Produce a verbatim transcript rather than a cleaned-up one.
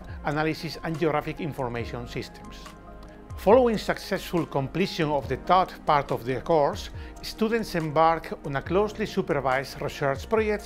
Analysis and Geographic Information Systems. Following successful completion of the third part of the course, students embark on a closely supervised research project